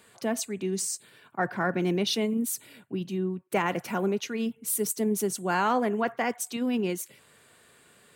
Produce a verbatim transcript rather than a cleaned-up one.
us reduce our carbon emissions. We do data telemetry systems as well. And what that's doing is